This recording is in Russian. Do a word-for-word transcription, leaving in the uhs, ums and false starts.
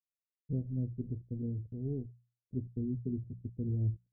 Я знаю предоставляю слово представителю секретариата.